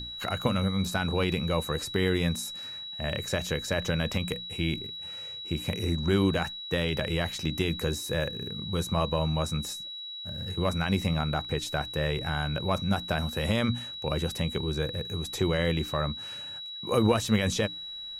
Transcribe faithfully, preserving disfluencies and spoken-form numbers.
I couldn't understand why he didn't go for experience, et cetera, et cetera. And I think he he he ruled that day that he actually did, because uh, Will Smallbone wasn't uh, he wasn't anything on that pitch that day, and it wasn't not down to him, but I just think it was a, it was too early for him. I watched him against Sheffield.